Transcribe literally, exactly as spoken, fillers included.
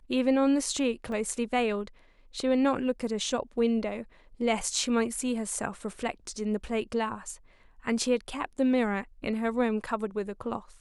Even on the street closely veiled, she would not look at a shop window, lest she might see herself reflected in the plate glass, and she had kept the mirror in her room covered with a cloth.